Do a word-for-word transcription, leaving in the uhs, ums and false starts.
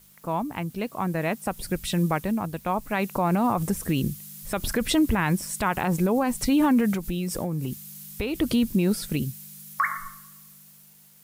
com and click on the red subscription button on the top right corner of the screen. Subscription plans start as low as three hundred rupees only. Pay to keep news free.